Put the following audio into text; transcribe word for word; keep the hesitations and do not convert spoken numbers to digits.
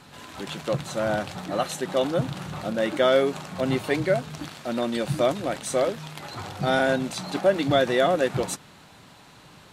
which have got uh, elastic on them, and they go on your finger and on your thumb like so, and depending where they are, they've got